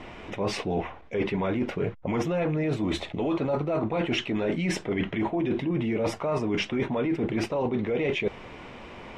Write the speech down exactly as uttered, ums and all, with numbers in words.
Два слов. Эти молитвы мы знаем наизусть, но вот иногда к батюшке на исповедь приходят люди и рассказывают, что их молитва перестала быть горячей.